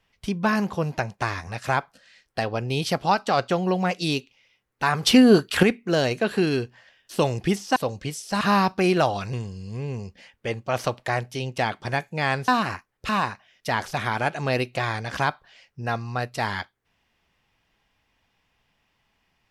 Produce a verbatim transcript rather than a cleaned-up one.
ที่บ้านคนต่างๆนะครับแต่วันนี้เฉพาะเจาะจงลงมาอีกตามชื่อคลิปเลยก็คือส่งพิซซ่าส่งพิซซ่าไปหลอนเป็นประสบการณ์จริงจากพนักงานซ่าผ้าจากสหรัฐอเมริกานะครับนำมาจาก